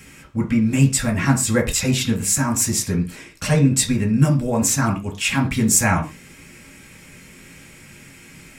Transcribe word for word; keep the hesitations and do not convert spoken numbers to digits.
would be made to enhance the reputation of the sound system, claiming to be the number one sound or champion sound.